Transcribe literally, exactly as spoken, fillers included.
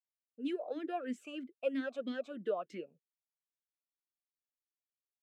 New order received in Ajabaju daughter.